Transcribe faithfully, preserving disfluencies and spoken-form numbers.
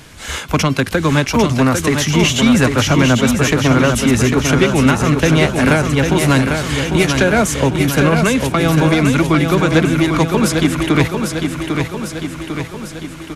Początek tego meczu o dwunasta trzydzieści. Zapraszamy na bezpośrednią relację z jego przebiegu na antenie Radia Poznań. Jeszcze raz o piłce nożnej. Trwają bowiem drugoligowe derby Wielkopolski, w których